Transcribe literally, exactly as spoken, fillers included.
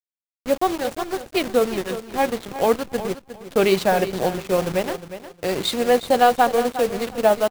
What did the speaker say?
Yapamıyorsan nasıl geri dönmüyorsun kardeşim? Orada da bir soru işaretim oluşuyordu benim. Ee, şimdi mesela sen böyle söylediğin biraz daha